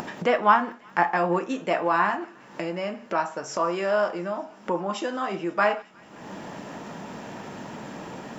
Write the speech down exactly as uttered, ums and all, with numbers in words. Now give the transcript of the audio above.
that one I, I will eat that one, and then plus the soya, you know, promotion lor. If you buy